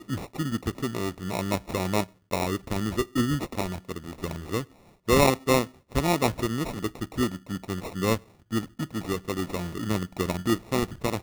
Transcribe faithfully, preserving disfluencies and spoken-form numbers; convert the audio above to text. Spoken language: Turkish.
üstün bir takım olduğunu anlatacağına dair kendinize övünç kaynakları bulacağınızı ve hatta Fenerbahçe'nin nasıl da kötüye gittiği konusunda bir ipucu yakalayacağınızı inanıp gören bir fanatik taraf